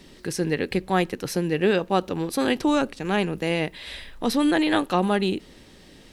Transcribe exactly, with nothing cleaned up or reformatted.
住んでる結婚相手と住んでるアパートもそんなに遠いわけじゃないので、あそんなになんかあまり